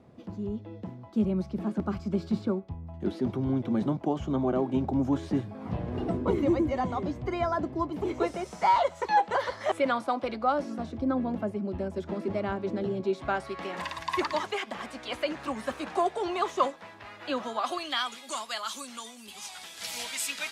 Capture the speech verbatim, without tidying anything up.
Que queremos que faça parte deste show. Eu sinto muito, mas não posso namorar alguém como você. Você vai ser a nova estrela do Clube cinquenta e sete. Se não são perigosos, acho que não vão fazer mudanças consideráveis na linha de espaço e tempo. Se for verdade que essa intrusa ficou com o meu show, eu vou arruiná-lo igual ela arruinou o meu. Clube cinquenta